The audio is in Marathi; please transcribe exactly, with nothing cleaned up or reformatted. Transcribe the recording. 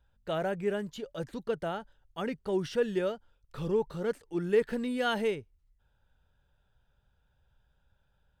कारागिरांची अचूकता आणि कौशल्य खरोखरच उल्लेखनीय आहे.